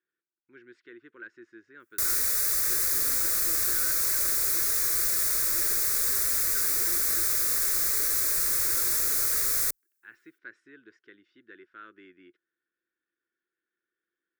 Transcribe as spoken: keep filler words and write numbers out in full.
Moi, je me suis qualifié pour la C C C en faisant assez facile de se qualifier et d'aller faire des, des...